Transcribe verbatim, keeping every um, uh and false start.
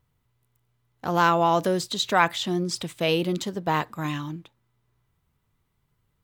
Allow all those distractions to fade into the background.